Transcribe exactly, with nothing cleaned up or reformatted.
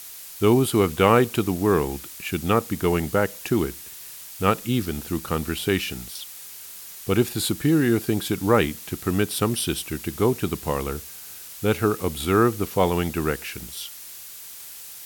Those who have died to the world should not be going back to it, not even through conversations. But if the superior thinks it right to permit some sister to go to the parlor, let her observe the following directions.